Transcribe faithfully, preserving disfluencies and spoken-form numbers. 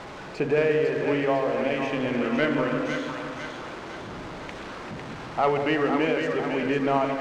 Today, as we are a nation in remembrance, I would be remiss if we did not